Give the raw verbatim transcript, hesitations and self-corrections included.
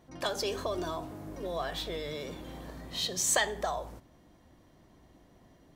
到最后呢，我是是三刀。